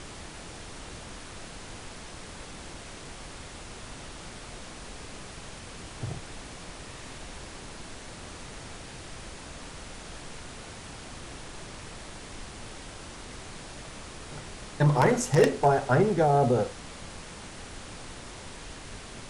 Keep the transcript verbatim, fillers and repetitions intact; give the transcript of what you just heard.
M eins hält bei Eingabe